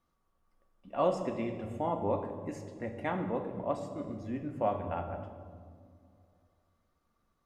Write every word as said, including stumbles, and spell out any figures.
Die ausgedehnte Vorburg ist der Kernburg im Osten und Süden vorgelagert.